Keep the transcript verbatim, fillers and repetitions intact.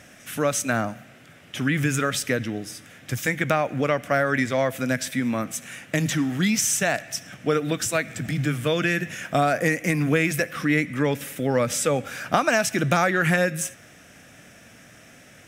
for us now to revisit our schedules, to think about what our priorities are for the next few months, and to reset what it looks like to be devoted uh, in, in ways that create growth for us. So I'm gonna ask you to bow your heads.